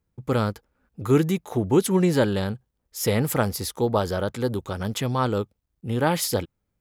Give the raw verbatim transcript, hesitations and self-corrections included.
उपरांत गर्दी खूबच उणी जाल्ल्यान सॅन फ्रांसिस्को बाजारांतल्या दुकानांचे मालक निराश जाले.